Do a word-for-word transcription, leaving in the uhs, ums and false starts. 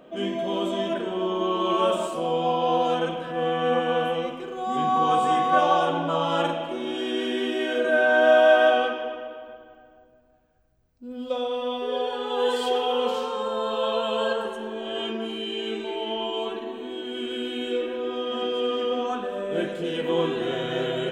Chi volete